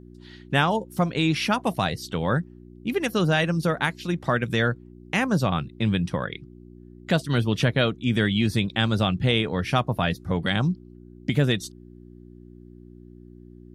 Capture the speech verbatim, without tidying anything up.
Now, from a Shopify store, even if those items are actually part of their Amazon inventory. Customers will check out either using Amazon Pay or Shopify's program because it's